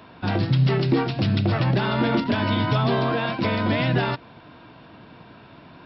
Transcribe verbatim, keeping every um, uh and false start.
Dame un traguito ahora que me da.